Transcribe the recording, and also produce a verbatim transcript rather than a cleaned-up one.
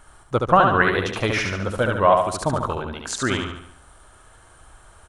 The primary education in the phonograph was comical in the extreme.